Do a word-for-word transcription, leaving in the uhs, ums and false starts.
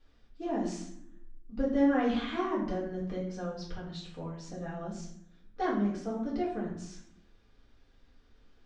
"Yes, but then I had done the things I was punished for," said Alice. "That makes all the difference."